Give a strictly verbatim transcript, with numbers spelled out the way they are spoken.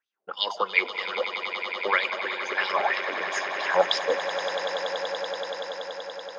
and also made him rank with his ally against the Habsburgs.